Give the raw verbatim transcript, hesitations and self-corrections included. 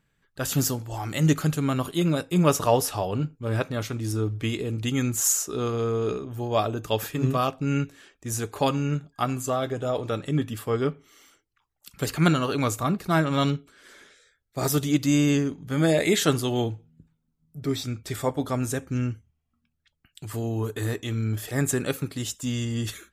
dachte ich mir so, boah, am Ende könnte man noch irgendwas, irgendwas raushauen, weil wir hatten ja schon diese B N-Dingens, äh, wo wir alle drauf hinwarten, mhm. diese Con-Ansage da und dann endet die Folge. Vielleicht kann man da noch irgendwas dran knallen und dann war so die Idee, wenn wir ja eh schon so durch ein T V-Programm zappen, wo äh, im Fernsehen öffentlich die